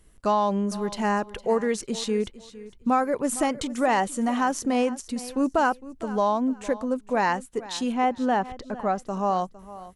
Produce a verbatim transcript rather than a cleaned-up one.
Gongs were tapped, orders issued. Margaret was sent to dress, and the housemaids to swoop up the long trickle of grass that she had left across the hall.